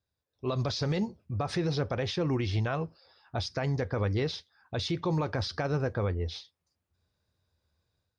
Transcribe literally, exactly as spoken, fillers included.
L'embassament va fer desaparèixer l'original estany de Cavallers així com la cascada de Cavallers.